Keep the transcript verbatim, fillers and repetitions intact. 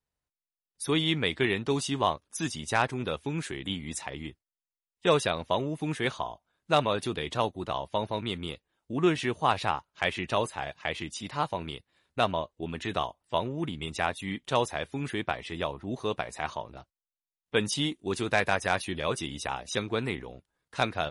所以每个人都希望自己家中的风水利于财运。要想房屋风水好，那么就得照顾到方方面面，无论是化煞还是招财还是其他方面。那么我们知道房屋里面家居招财风水摆设要如何摆才好呢？本期我就带大家去了解一下相关内容，看看